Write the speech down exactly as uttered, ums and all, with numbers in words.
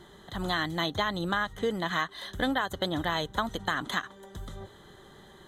ทำงานในด้านนี้มากขึ้นนะคะเรื่องราวจะเป็นอย่างไรต้องติดตามค่ะ